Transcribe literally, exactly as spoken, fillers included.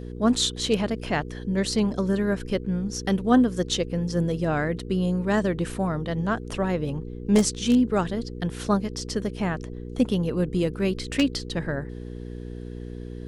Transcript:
Once she had a cat nursing a litter of kittens, and one of the chickens in the yard being rather deformed and not thriving, Miss G brought it and flung it to the cat, thinking it would be a great treat to her.